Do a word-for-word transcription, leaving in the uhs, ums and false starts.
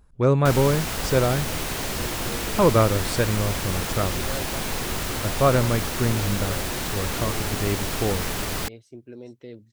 "Well, my boy," said I, "how about our setting off on our travels?" I thought I might bring him back to our talk of the day before. Es simplemente